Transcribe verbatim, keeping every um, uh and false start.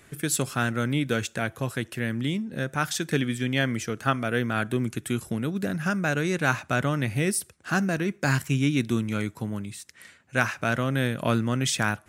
سخنرانی داشت در کاخ کرملین، پخش تلویزیونی هم میشد، هم برای مردمی که توی خونه بودن، هم برای رهبران حزب، هم برای بقیه دنیای کمونیست، رهبران آلمان شرق.